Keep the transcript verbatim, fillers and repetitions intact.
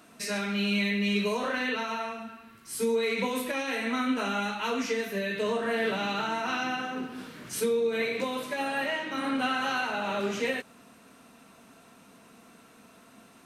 Esan nien igorrela, zuei bozka eman da, hauxe zetorrela. Zuei bozka eman da, hauxe